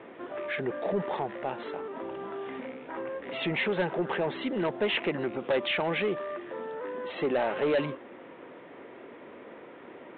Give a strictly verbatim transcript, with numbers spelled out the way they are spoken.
Je ne comprends pas ça. C'est une chose incompréhensible, n'empêche qu'elle ne peut pas être changée. C'est la réalité.